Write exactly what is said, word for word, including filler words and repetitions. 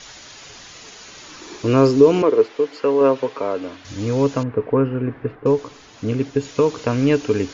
У нас дома растут целые авокадо. У него там такой же лепесток. Не лепесток, там нету лепестка.